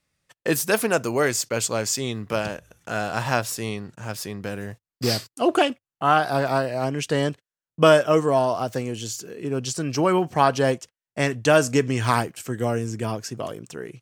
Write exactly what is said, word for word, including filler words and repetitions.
It's definitely not the worst special I've seen, but uh, I have seen I have seen better. Yeah. Okay. I, I I understand, but overall, I think it was just you know just an enjoyable project, and it does get me hyped for Guardians of the Galaxy Volume Three.